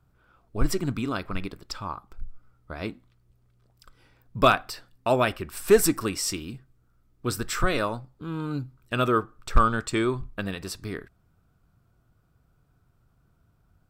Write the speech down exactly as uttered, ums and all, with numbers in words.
What is it going to be like when I get to the top, right? But all I could physically see was the trail, mm, another turn or two, and then it disappeared.